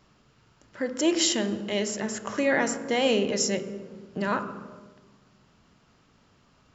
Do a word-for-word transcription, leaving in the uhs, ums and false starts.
Prediction is as clear as day, is it not?